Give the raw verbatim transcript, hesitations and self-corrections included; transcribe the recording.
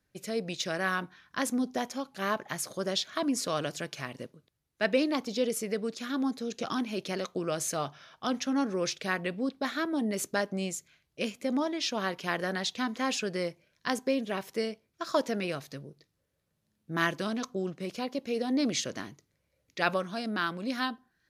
نیتای بیچاره هم از مدتها قبل از خودش همین سوالات را کرده بود و به این نتیجه رسیده بود که همانطور که آن هیکل قولاسا آنچنان رشد کرده بود به همان نسبت نیز احتمال شوهر کردنش کمتر شده، از بین رفته و خاتمه یافته بود. مردان غول پیکر که پیدا نمی شدند. جوانهای معمولی هم